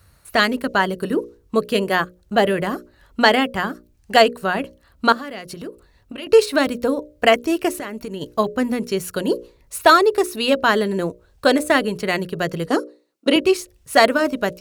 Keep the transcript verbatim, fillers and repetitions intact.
స్థానిక పాలకులు, ముఖ్యంగా బరోడా, మరాఠా, గైక్వాడ్ మహారాజులు బ్రిటిష్ వారితో ప్రత్యేక శాంతిని ఒప్పందం చేసుకొని స్థానిక స్వీయ పాలనను కొనసాగించడానికి బదులుగా బ్రిటిష్ సర్వాధిపత్యాన్ని